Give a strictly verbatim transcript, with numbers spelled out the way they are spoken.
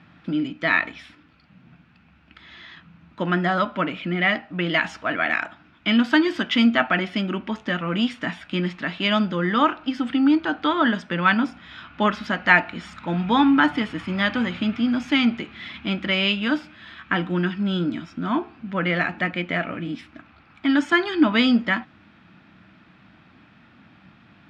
militares, comandado por el general Velasco Alvarado. En los años ochenta aparecen grupos terroristas quienes trajeron dolor y sufrimiento a todos los peruanos por sus ataques con bombas y asesinatos de gente inocente, entre ellos algunos niños, ¿no? Por el ataque terrorista. En los años noventa